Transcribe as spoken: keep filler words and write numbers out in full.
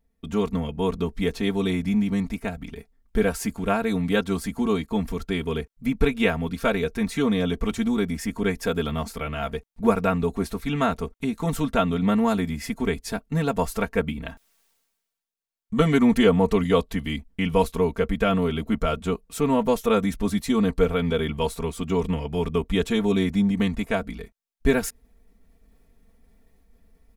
Giorno a bordo piacevole ed indimenticabile. Per assicurare un viaggio sicuro e confortevole, vi preghiamo di fare attenzione alle procedure di sicurezza della nostra nave, guardando questo filmato e consultando il manuale di sicurezza nella vostra cabina. Benvenuti a Motor Yacht T V. Il vostro capitano e l'equipaggio sono a vostra disposizione per rendere il vostro soggiorno a bordo piacevole ed indimenticabile. Per ass-